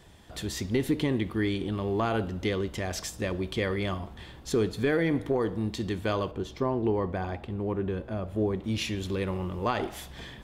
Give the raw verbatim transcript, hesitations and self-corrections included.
to a significant degree in a lot of the daily tasks that we carry on. So it's very important to develop a strong lower back in order to avoid issues later on in life.